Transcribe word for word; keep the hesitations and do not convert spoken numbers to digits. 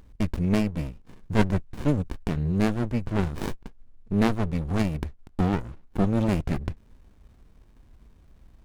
It may be that the truth can never be grasped, never be weighed or formulated.